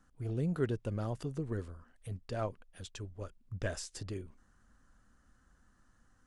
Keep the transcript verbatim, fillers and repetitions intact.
We lingered at the mouth of the river in doubt as to what best to do.